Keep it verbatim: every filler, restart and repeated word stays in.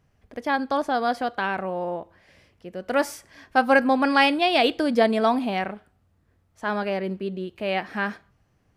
tercantol sama Shotaro gitu. Terus favorit momen lainnya ya itu Johnny Long Hair sama kayak Rin P D, kayak hah